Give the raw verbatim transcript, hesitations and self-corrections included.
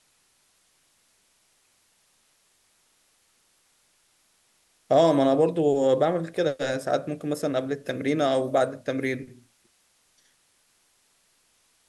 اه، ما انا برضو بعمل كده ساعات، ممكن مثلا قبل التمرين او بعد التمرين.